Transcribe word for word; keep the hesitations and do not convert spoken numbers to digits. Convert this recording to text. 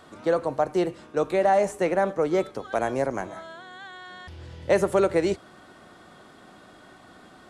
y quiero compartir lo que era este gran proyecto para mi hermana. Eso fue lo que dijo.